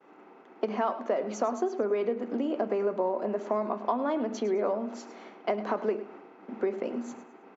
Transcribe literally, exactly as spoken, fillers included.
It helped that resources were readily available in the form of online materials and public briefings.